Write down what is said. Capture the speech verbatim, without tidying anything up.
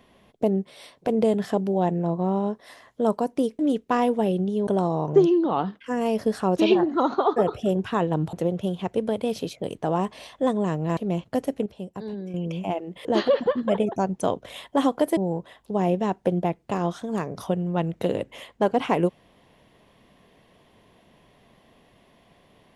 เป็นเป็นเดินขบวนแล้วก็เราก็ตีมีป้ายไวนิลกลองจริงเหรอใช่คือเขาจะแบบจริงเหรอเปิดเพลงผ่านลำโพงจะเป็นเพลง Happy Birthday เฉยๆแต่ว่าหลังๆอ่ะใช่ไหมก็จะเป็นเพลง อื Apache แทม นแล้วก็ Happy Birthday ตอนจบแล้วเขาก็จะไว้แบบเป็นแบ็กกราวด์ข้างหลังคนวันเกิดแล้วก็ถ่ายรูป